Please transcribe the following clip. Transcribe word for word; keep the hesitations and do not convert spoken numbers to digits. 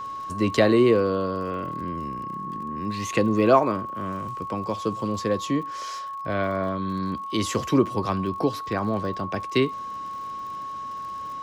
décalé euh, jusqu'à nouvel ordre. Euh, on ne peut pas encore se prononcer là-dessus. Euh, et surtout, le programme de course, clairement, va être impacté.